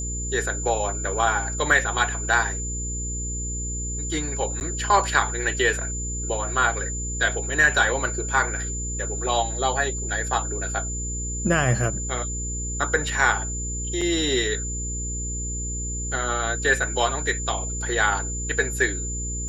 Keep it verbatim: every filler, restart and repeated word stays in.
เจสันบอร์นแต่ว่าก็ไม่สามารถทำได้จริงๆผมชอบฉากหนึ่งในเจสันบอร์นมากเลยแต่ผมไม่แน่ใจว่ามันคือภาคไหนเดี๋ยวผมลองเล่าให้คุณไนท์ฟังดูนะครับได้ครับเออมันเป็นฉากที่เอ่อเจสันบอร์นต้องติดต่อกับพยานที่เป็นสื่อ